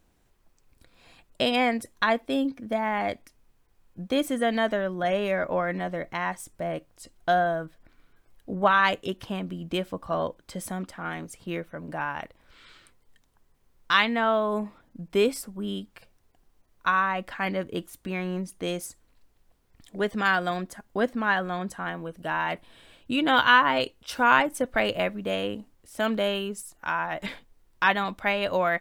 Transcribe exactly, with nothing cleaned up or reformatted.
And I think that this is another layer or another aspect of why it can be difficult to sometimes hear from God. I know this week I kind of experienced this with my alone t- with my alone time with God. You know, I try to pray every day. Some days I I don't pray, or